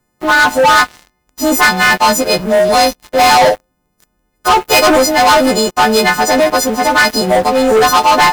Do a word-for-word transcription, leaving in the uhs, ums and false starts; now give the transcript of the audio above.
มาเพราะว่าพี่สั่งงานตอนสิบเอ็ดโมงเลยแล้วก็เจ๊ก็รู้ใช่ไหมว่าอยู่ดีตอนเย็นอ่ะเขาจะเรียกประชุมเขาจะมากี่โมงก็ไม่รู้แล้วเขาก็แบบ